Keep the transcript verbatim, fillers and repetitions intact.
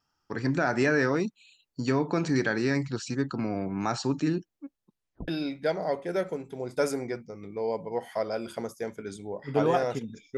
Por ejemplo, a día de hoy, yo consideraría inclusive como más útil. الجامعة وكده كنت ملتزم جدا، اللي هو بروح على الأقل خمس أيام في الأسبوع. حاليا ودلوقتي عشان